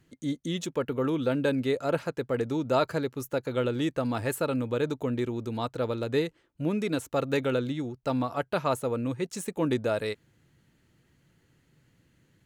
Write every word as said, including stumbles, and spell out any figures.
ಈ ಈಜುಪಟುಗಳು ಲಂಡನ್ಗೆ ಅರ್ಹತೆ ಪಡೆದು ದಾಖಲೆ ಪುಸ್ತಕಗಳಲ್ಲಿ ತಮ್ಮ ಹೆಸರನ್ನು ಬರೆದುಕೊಂಡಿರುವುದು ಮಾತ್ರವಲ್ಲದೆ ಮುಂದಿನ ಸ್ಪರ್ಧೆಗಳಲ್ಲಿಯೂ ತಮ್ಮ ಅಟ್ಟಹಾಸವನ್ನು ಹೆಚ್ಚಿಸಿಕೊಂಡಿದ್ದಾರೆ.